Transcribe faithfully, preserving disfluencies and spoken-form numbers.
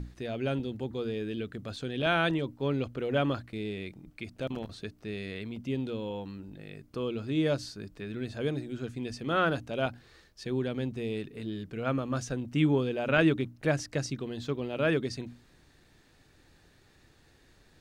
este, hablando un poco de, de lo que pasó en el año, con los programas que, que estamos este, emitiendo eh, todos los días, este, de lunes a viernes, incluso el fin de semana. Estará seguramente el, el programa más antiguo de la radio, que casi comenzó con la radio, que es en